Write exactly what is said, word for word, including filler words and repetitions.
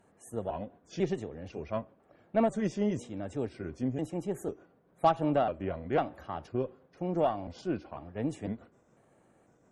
死亡，七十九人受伤。那么最新一起呢，就是今天星期四发生的两辆卡车冲撞市场人群。